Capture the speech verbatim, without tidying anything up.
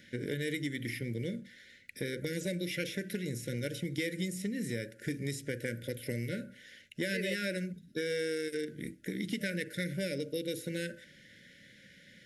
Öneri gibi düşün bunu. Bazen bu şaşırtır insanları. Şimdi gerginsiniz ya nispeten patronla. Yani evet. yarın iki tane kahve alıp odasına